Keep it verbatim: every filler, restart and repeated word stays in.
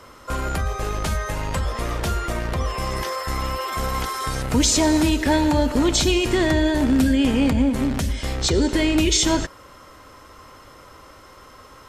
不想你看我哭泣的脸，就对你说。